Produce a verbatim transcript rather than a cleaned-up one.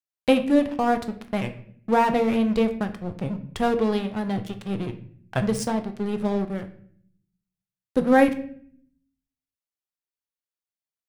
A good-hearted thing, rather indifferent-looking, totally uneducated, and decidedly vulgar. The great